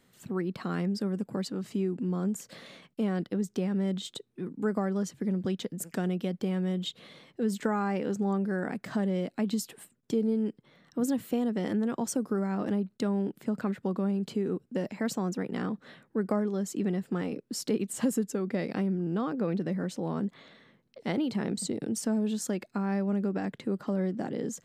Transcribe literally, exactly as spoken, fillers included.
three times over the course of a few months, and it was damaged. Regardless if you're going to bleach it, it's going to get damaged. It was dry, it was longer, I cut it. I just didn't, I wasn't a fan of it. And then it also grew out, and I don't feel comfortable going to the hair salons right now, regardless, even if my state says it's okay. I am not going to the hair salon anytime soon. So I was just like, I want to go back to a color that is